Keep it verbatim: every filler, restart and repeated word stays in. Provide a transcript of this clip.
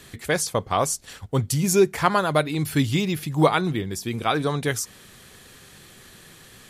Quest verpasst. Und diese kann man aber eben für jede Figur anwählen. Deswegen gerade wie man das